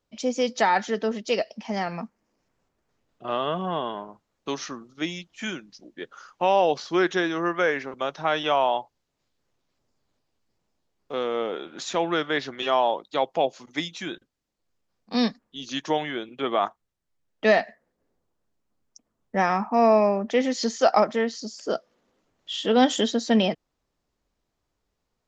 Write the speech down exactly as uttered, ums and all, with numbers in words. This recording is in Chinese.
这些杂志都是这个，你看见了吗？啊，都是微菌主编哦，所以这就是为什么他要呃，肖瑞为什么要要报复微菌嗯，以及庄云，对吧？对。然后这是十四哦，这是十四，十跟十四是连。